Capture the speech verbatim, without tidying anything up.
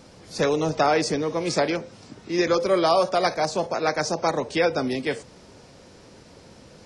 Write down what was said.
según nos estaba diciendo el comisario. Y del otro lado está la casa, la casa parroquial también, que